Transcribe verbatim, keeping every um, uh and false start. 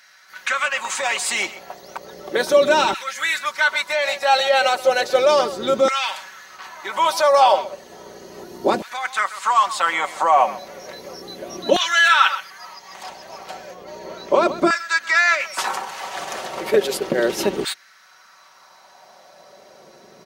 Que venez-vous faire ici? Mes soldats, rejoignent le capitaine italien à son excellence, le baron. Il vous surrend. What part of France are you from? Montreal! Open the gates! You could just a parasite.